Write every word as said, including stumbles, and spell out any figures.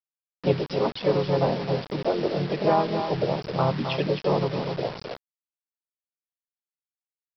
Je docela přirozené, že ten integrální obraz má být černečelodový obraz.